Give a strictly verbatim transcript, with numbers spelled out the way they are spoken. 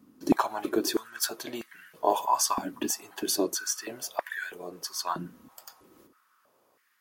die Kommunikation mit Satelliten, auch außerhalb des Intelsat-Systems, abgehört worden zu sein.